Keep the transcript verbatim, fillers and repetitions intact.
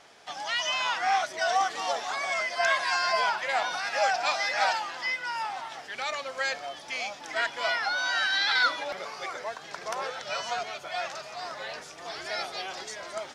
Back up.